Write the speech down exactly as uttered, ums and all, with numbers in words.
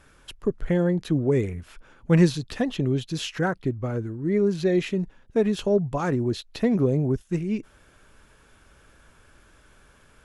was preparing to wave when his attention was distracted by the realization that his whole body was tingling with the heat.